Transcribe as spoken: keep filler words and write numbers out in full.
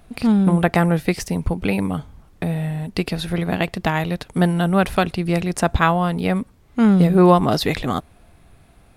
Mm. Nogen, der gerne vil fikse dine problemer. Øh, det kan jo selvfølgelig være rigtig dejligt. Men når nu at folk de virkelig tager poweren hjem, mm. jeg øver mig også virkelig meget